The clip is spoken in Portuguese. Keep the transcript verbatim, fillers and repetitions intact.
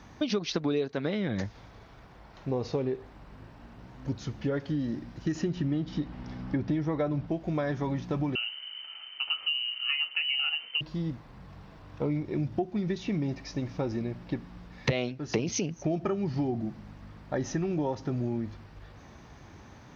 Tem jogo de tabuleiro também, velho? Nossa, olha... Putz, o pior é que recentemente eu tenho jogado um pouco mais jogos de tabuleiro. Que é um pouco o investimento que você tem que fazer, né? Porque tem, você tem sim. Compra um jogo, aí você não gosta muito.